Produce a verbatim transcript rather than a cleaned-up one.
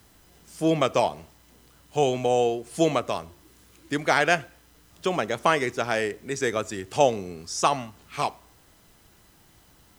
Phomadon， 毫無 Phomadon。點解呢？中文嘅翻譯就係呢四個字：同心合。